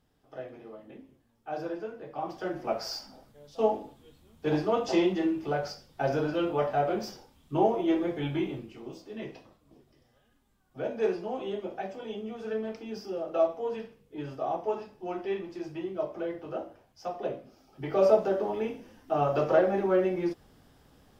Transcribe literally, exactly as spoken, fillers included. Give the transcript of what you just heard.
primary winding. As a result, a constant flux. So there is no change in flux. As a result, what happens? No E M F will be induced in it. When there is no E M F, actually induced E M F is uh, the opposite is the opposite voltage which is being applied to the supply. Because of that only uh, the primary winding is